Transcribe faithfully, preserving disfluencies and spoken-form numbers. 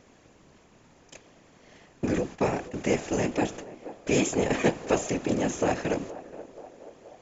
Группа Def Leppard, песня «Посыпь меня сахаром».